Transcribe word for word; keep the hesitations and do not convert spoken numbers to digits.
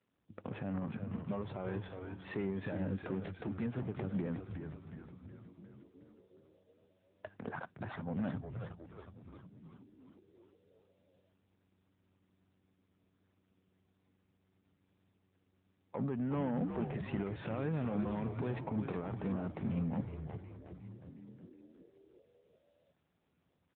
O sea, no, o sea, no, no lo sabes. Sí, o sea, tú, tú piensas que estás bien. La, la segunda. Hombre, no, porque si lo sabes, a lo mejor puedes controlarte a ti mismo.